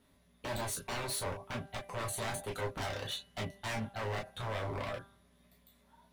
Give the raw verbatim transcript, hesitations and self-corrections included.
It is also an ecclesiastical parish and an electoral ward.